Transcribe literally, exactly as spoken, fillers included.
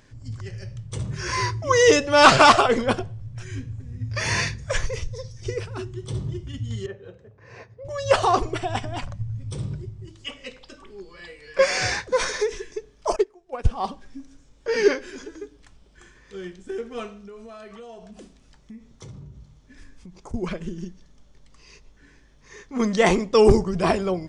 วีดมากกูยอมแพ้โอ้ยกูปวดท้องเฮ้ยเซฟบอลดูมาอีกรอบคุยมึงแย่งตู้กูได้ลง